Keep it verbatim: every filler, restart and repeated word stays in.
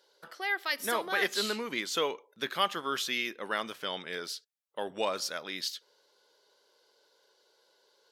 clarified so no, much. No, but it's in the movie. So the controversy around the film is, or was at least,